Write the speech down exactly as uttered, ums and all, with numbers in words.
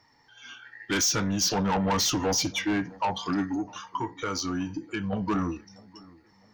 Les Samis sont néanmoins souvent situés entre le groupe caucasoïde et mongoloïde.